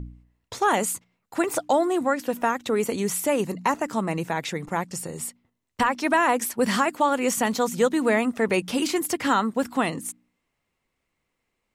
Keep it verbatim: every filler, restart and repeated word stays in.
Plus, Quince only works with factories that use safe and ethical manufacturing practices. Pack your bags with high-quality essentials you'll be wearing for vacations to come with Quince.